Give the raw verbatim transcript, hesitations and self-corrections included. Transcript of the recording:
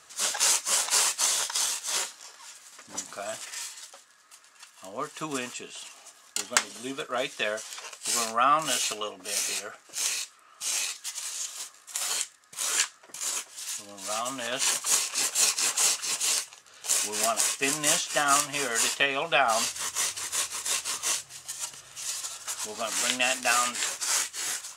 Okay. Now we're two inches. We're going to leave it right there. We're going to round this a little bit here. We're going to round this. We want to thin this down here, the tail down. We're going to bring that down